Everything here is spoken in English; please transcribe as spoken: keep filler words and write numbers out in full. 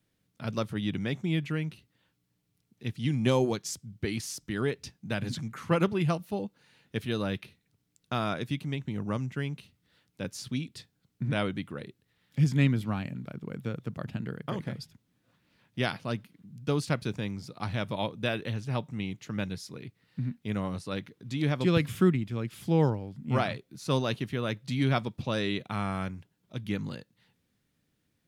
I'd love for you to make me a drink. If you know what's base spirit, that is incredibly helpful. If you're like, uh, if you can make me a rum drink that's sweet, mm-hmm. that would be great. His name is Ryan, by the way, the, the bartender at Great okay. Coast. Yeah, like those types of things I have all that has helped me tremendously. Mm-hmm. You know, I was like, do you have do a... Do you like fruity? Do you like floral? You right. know? So like if you're like, do you have a play on a gimlet?